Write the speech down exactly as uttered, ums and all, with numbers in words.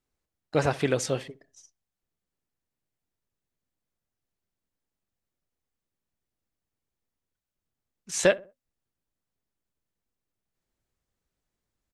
Cosas filosóficas. Se-